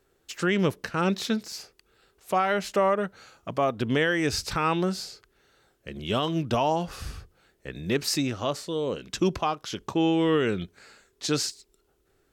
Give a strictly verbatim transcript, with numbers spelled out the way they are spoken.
Stream of Conscience, Firestarter, about Demaryius Thomas and Young Dolph and Nipsey Hussle and Tupac Shakur and just